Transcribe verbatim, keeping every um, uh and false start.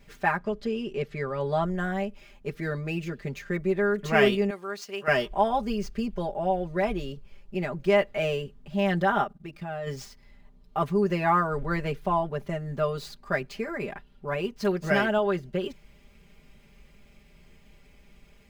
faculty, if you're alumni, if you're a major contributor to right. a university, right. all these people already, you know, get a hand up because of who they are or where they fall within those criteria, right? So it's right. not always based.